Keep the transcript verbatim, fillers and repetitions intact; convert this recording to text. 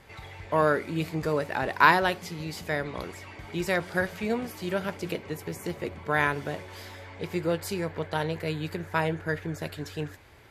or you can go without it. I like to use pheromones. These are perfumes. You don't have to get the specific brand, but if you go to your Botanica, you can find perfumes that contain